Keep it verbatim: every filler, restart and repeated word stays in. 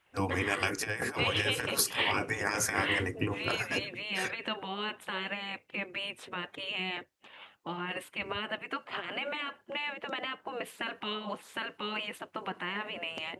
दो महीना लग जाएगा मुझे, फिर उसके बाद ही यहाँ से आगे निकलूंगा। जी जी जी, अभी तो बहुत सारे आपके बीच बाकी हैं। और इसके बाद अभी तो खाने में आपने, अभी तो मैंने आपको मिसल पाव, उसल पाव, ये सब तो बताया भी नहीं है।